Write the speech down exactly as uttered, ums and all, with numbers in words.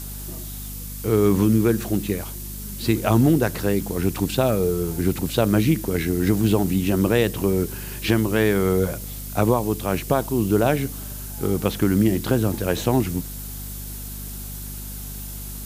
euh, vos nouvelles frontières. C'est un monde à créer, quoi. Je trouve ça, euh, je trouve ça magique, quoi. Je, je vous envie. J'aimerais être, euh, j'aimerais euh, avoir votre âge, pas à cause de l'âge, euh, parce que le mien est très intéressant. Je vous